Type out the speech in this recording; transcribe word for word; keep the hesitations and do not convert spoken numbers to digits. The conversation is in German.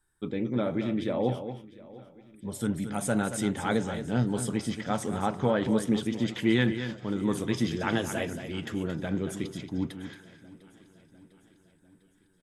So denken, da erwische ich mich ja auch. Muss dann Vipassana zehn Tage sein, ne? Muss so richtig krass und hardcore, ich muss mich richtig quälen und es muss so richtig lange sein und wehtun und dann wird es richtig gut.